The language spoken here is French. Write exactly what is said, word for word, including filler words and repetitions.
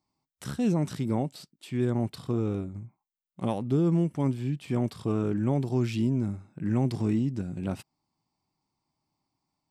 très intrigante. Tu es entre... Euh, alors, de mon point de vue, tu es entre l'androgyne, l'androïde, la